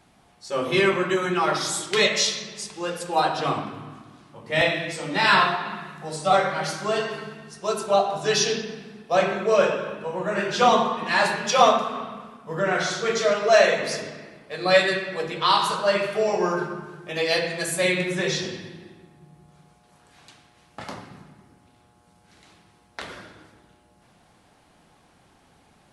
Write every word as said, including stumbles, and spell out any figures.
So here we're doing our switch split squat jump. Okay, so now we'll start in our split, split squat position like we would, but we're going to jump, and as we jump, we're going to switch our legs and lay it with the opposite leg forward and in the same position.